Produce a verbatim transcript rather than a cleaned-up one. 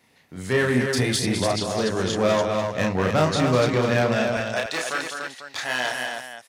Very tasty, lots of flavor as well. And we're about to uh, go down a, a different path